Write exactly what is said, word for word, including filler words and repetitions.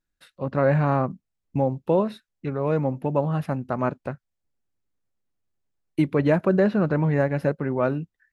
otra vez a Monpós y luego de Monpós vamos a Santa Marta. Y pues ya después de eso no tenemos idea qué hacer, pero igual